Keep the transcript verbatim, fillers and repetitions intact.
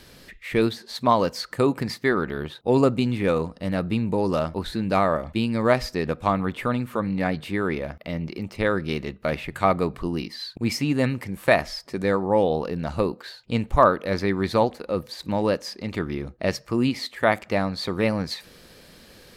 shows Smollett's co-conspirators Olabinjo and Abimbola Osundara being arrested upon returning from Nigeria and interrogated by Chicago police. We see them confess to their role in the hoax, in part as a result of Smollett's interview, as police track down surveillance